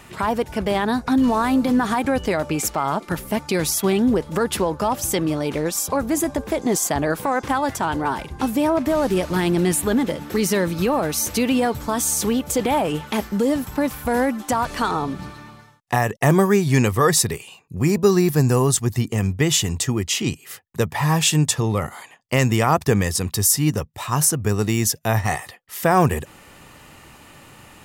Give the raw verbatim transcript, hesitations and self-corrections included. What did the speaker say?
Private Cabana, unwind in the hydrotherapy spa, perfect your swing with virtual golf simulators, or visit the fitness center for a Peloton ride. Availability at Langham is limited. Reserve your Studio Plus suite today at live preferred dot com. At Emory University, we believe in those with the ambition to achieve, the passion to learn, and the optimism to see the possibilities ahead. Founded